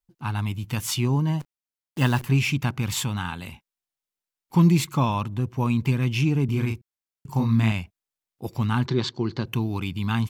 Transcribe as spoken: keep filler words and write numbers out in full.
alla meditazione e alla crescita personale. Con Discord puoi interagire direttamente con me o con altri ascoltatori di Mindful